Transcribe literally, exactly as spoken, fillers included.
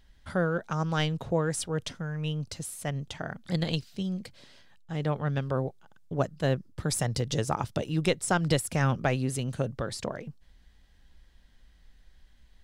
her online course, Returning to Center. And I think, I don't remember what the percentage is off, but you get some discount by using code BIRTHSTORY.